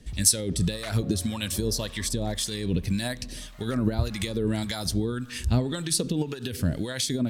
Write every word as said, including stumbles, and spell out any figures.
And so today, I hope this morning feels like you're still actually able to connect. We're going to rally together around God's word. Uh, we're going to do something a little bit different. We're actually going